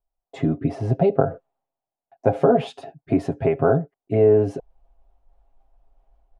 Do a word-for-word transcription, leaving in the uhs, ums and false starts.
two pieces of paper. The first piece of paper is